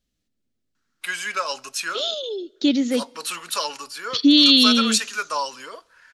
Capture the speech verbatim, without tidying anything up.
Gözüyle aldatıyor. Gerize... Fatma Turgut'u aldatıyor. Grup zaten o şekilde dağılıyor.